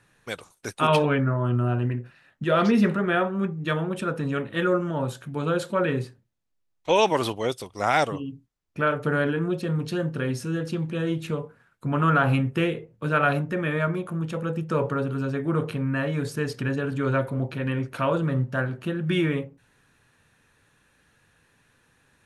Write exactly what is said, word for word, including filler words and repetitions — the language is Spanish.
Mero, te Ah, escucho. bueno, bueno, dale, mira. Yo a mí siempre me da mu- llama mucho la atención Elon Musk. ¿Vos sabes cuál es? Oh, por supuesto, claro. Sí, claro, pero él en muchas, en muchas entrevistas él siempre ha dicho, como no, la gente, o sea, la gente me ve a mí con mucha plata y todo, pero se los aseguro que nadie de ustedes quiere ser yo, o sea, como que en el caos mental que él vive,